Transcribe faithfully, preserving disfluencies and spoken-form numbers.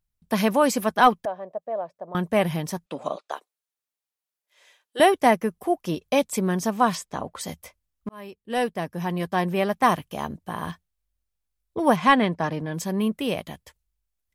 että he voisivat auttaa häntä pelastamaan perheensä tuholta. Löytääkö Kuki etsimänsä vastaukset, vai löytääkö hän jotain vielä tärkeämpää? Lue hänen tarinansa, niin tiedät.